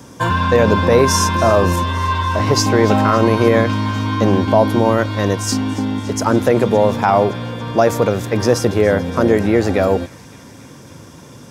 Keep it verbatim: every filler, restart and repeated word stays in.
They are the base of a history of economy here in Baltimore, and it's, it's unthinkable of how life would have existed here a hundred years ago.